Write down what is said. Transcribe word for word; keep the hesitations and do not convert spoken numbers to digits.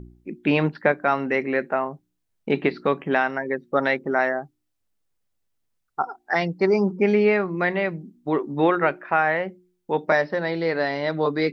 Teams का काम देख लेता हूँ, ये किसको खिलाना किसको नहीं खिलाया। एंकरिंग के लिए मैंने बो, बोल रखा है, वो पैसे नहीं ले रहे हैं, वो भी